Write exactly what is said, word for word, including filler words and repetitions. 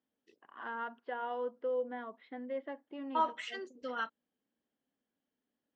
आप चाहो तो मैं ऑप्शन दे सकती हूँ, नहीं तो फिर ऑप्शंस दो आप।